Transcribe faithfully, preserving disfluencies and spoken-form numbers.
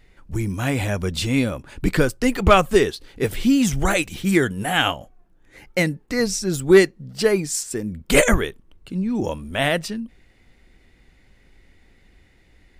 we might have a jam. Because think about this. If he's right here now, and this is with Jason Garrett, can you imagine?